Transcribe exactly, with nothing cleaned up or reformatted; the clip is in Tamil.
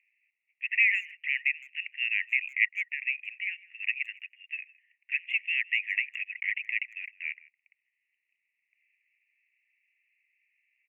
பதினேழாம் நூற்றாண்டின் முதல் காலாண்டில் எட்வர்ட் இந்தியாவுக்கு வருகை தந்தபோது கஞ்சிஃபா அட்டைகளை அவர் அடிக்கடி பார்த்தார்.